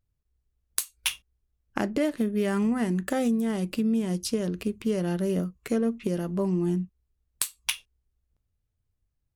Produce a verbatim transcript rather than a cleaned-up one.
adek i wi angwen ka inyayo ki mia acel ki pyera aryo kelo pyera abongwen.